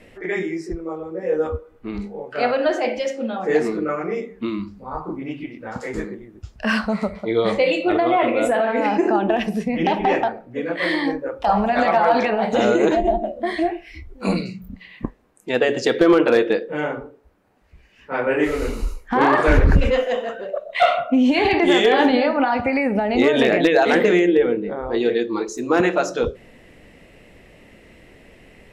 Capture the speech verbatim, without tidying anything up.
ఈ సినిమాలోనే ఏదో ఎవరినో సెట్ చేసుకున్నావు చేసుకున్నామని మాకు వినికిడి, నాకైతే తెలియదు. తెలియకుండానే అడిగేసారు కాంట్రాక్ట్. ఏదైతే చెప్పేమంటారు అయితే నాకు తెలియదు. అలాంటివి ఏం లేవండి. అయ్యో లేదు, మనకి సినిమానే ఫస్ట్.